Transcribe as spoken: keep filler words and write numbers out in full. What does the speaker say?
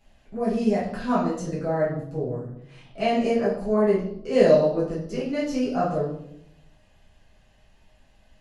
what he had come into the garden for, and it accorded ill with the dignity of the